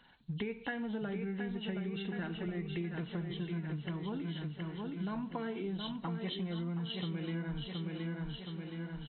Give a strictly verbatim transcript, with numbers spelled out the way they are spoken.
Date time is a library which I use to calculate date differences and intervals. NumPy is, I'm guessing everyone is familiar and familiar and familiar and